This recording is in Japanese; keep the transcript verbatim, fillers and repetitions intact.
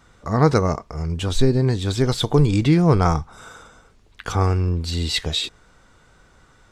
あなたが女性でね、女性がそこにいるような感じしかし